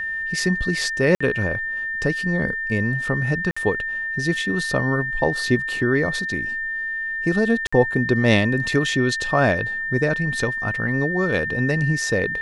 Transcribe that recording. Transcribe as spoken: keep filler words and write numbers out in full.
He simply stared at her, taking her in from head to foot as if she was some repulsive curiosity. He let her talk and demand until she was tired, without himself uttering a word, and then he said,